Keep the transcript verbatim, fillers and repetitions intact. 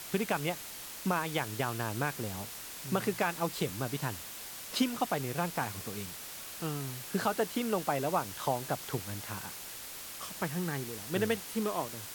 พฤติกรรมเนี้ยมาอย่างยาวนานมากแล้วมันคือการเอาเข็มอ่ะพี่ทันทิ่มเข้าไปในร่างกายของตัวเองเออคือเขาจะทิ่มลงไประหว่างท้องกับถุงอัณฑะเข้าไปข้างในเลยเหรอไม่ได้ไม่ทิ่มแล้วออกเลย